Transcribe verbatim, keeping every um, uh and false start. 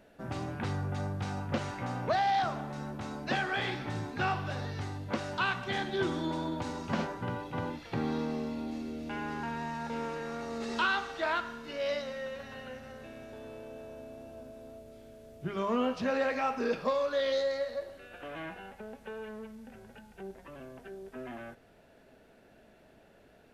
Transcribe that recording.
Lord, I tell you, I got the Holy.